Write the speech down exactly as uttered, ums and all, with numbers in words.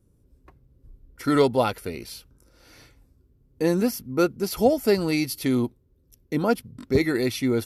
Trudeau blackface. And this, but this whole thing leads to a much bigger issue as